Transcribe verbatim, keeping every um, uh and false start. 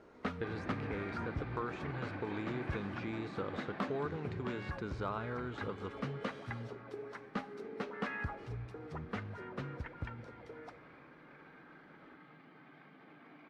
It is the case that the person has believed in Jesus according to his desires of the